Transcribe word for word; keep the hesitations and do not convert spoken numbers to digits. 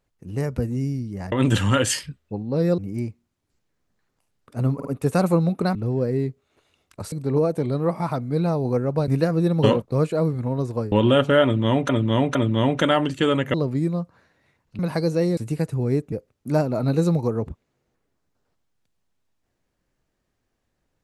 اللعبة دي كمان يعني. دلوقتي. والله يلا يعني ايه. انا م... انت تعرف انا ممكن اعمل اللي هو ايه. اصل دلوقتي اللي انا اروح احملها واجربها دي، اللعبة دي انا ما اه جربتهاش قوي من وانا صغير. والله فعلا، ما ممكن ما ممكن ما ممكن اعمل كده انا كمان. يلا بينا نعمل حاجة زي بس دي كانت هوايتي. لا لا انا لازم اجربها.